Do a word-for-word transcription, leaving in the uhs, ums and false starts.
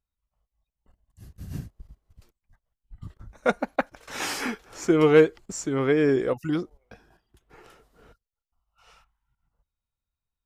C'est vrai, c'est vrai. Et en plus,